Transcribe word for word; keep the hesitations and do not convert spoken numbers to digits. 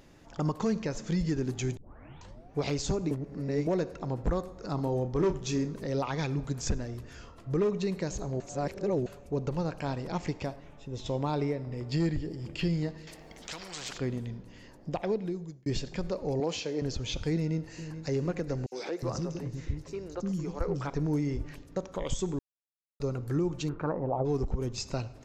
ama coinkaas freegeeda la joojiyo waxay soo dhigeen wallet ama brot ama blockchain ee lacagaha lagu gudsanayay blockchain-kaas ama wadamada qaar ee Afrika sida Soomaaliya, Nigeria iyo Kenya kama shaqeynaynin dacwad lagu gudbiyay shirkadda oo loo sheegay inaysan shaqeynaynin ay marka dambe waxay go'aansatay in dadkii hore u qaatay mooyee dadka cusub doona blockchain kale ee lacagooda ku wareejistaan